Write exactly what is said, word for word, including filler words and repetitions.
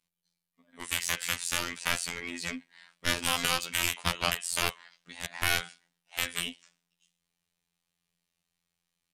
with the exception of sodium, potassium, magnesium, whereas nonmetals are usually quite light, so we have heavy